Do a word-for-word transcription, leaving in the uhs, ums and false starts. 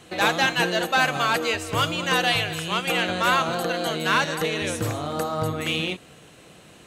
દાદાના દરબારમાં આજે સ્વામિનારાયણ સ્વામિનારાયણ મહામંત્રનો નાદ થઈ રહ્યો છે.